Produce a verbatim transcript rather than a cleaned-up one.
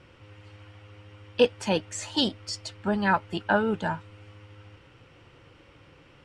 It takes heat to bring out the odor.